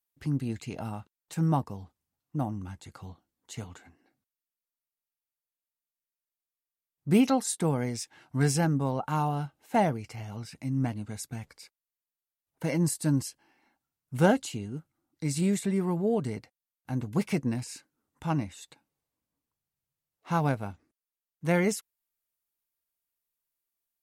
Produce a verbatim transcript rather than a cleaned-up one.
Sleeping Beauty are to Muggle, non-magical children. Beedle stories resemble our fairy tales in many respects. For instance, virtue is usually rewarded and wickedness punished. However, there is